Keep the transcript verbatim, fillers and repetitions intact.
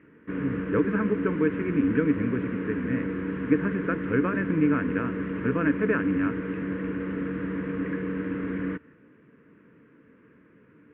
여기서 한국 정부의 책임이 인정이 된 것이기 때문에 이게 사실상 절반의 승리가 아니라 절반의 패배 아니냐.